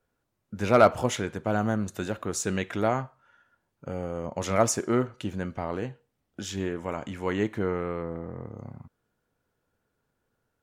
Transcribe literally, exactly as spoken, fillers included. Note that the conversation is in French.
déjà l'approche, elle n'était pas la même. C'est-à-dire que ces mecs-là, euh, en général, c'est eux qui venaient me parler. J'ai, voilà, ils voyaient que